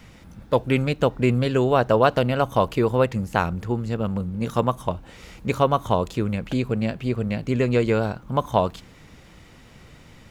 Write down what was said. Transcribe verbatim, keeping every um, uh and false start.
ตกดินไม่ตกดินไม่รู้ว่ะแต่ว่าตอนนี้เราขอคิวเขาไว้ถึงสามทุ่มใช่ป่ะมึงนี่เขามาขอนี่เขามาขอคิวเนี่ยพี่คนเนี้ยพี่คนเนี้ยที่เรื่องเยอะๆเขามาขอ